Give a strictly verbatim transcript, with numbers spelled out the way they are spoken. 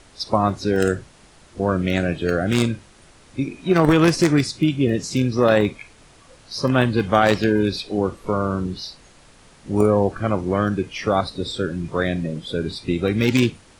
sponsor or a manager. I mean, you know, realistically speaking, it seems like sometimes advisors or firms will kind of learn to trust a certain brand name, so to speak. Like maybe